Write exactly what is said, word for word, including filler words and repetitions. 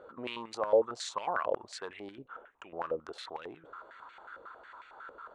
means all this sorrow," said he to one of the slaves.